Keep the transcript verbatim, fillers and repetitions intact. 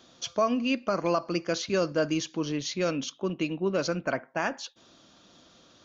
respongui per l'aplicació de disposicions contingudes en tractats